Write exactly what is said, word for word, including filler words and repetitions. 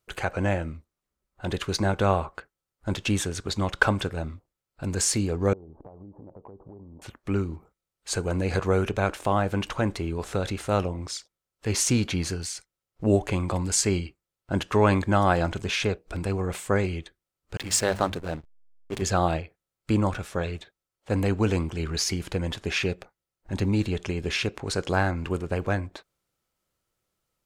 Capernaum. And it was now dark, and Jesus was not come to them, and the sea arose by reason of a great wind that blew. So when they had rowed about five and twenty or thirty furlongs, they see Jesus walking on the sea, and drawing nigh unto the ship, and they were afraid. But he saith unto them, It is I, be not afraid. Then they willingly received him into the ship, and immediately the ship was at land whither they went.